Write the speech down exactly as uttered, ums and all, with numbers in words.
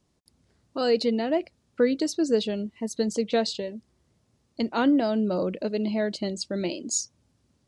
While a genetic predisposition has been suggested, an unknown mode of inheritance remains.